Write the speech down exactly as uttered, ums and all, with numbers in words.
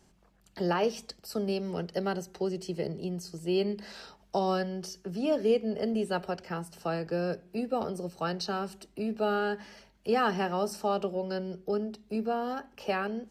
leicht zu nehmen und immer das Positive in ihnen zu sehen. Und wir reden in dieser Podcast-Folge über unsere Freundschaft, über ja, Herausforderungen und über Kern